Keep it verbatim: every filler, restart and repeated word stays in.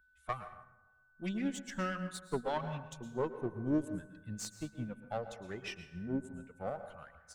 five. We use terms belonging to local movement in speaking of alteration and movement of all kinds.